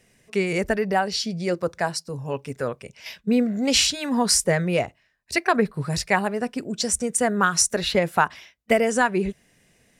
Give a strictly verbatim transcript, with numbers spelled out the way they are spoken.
Je tady další díl podcastu Holky Tolky. Mým dnešním hostem je, řekla bych kuchařka, hlavně taky účastnice Masterchefa Tereza Vyhlídková.